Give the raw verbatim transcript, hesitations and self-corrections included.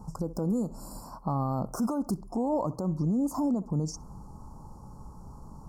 그랬더니 어, 그걸 듣고 어떤 분이 사연을 보내주